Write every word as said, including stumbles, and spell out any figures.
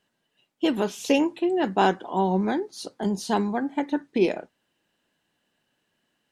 He was thinking about omens and someone had appeared.